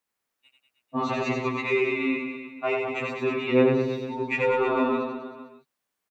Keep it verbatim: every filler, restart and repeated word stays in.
No sé si porque hay muchas teorías, muchas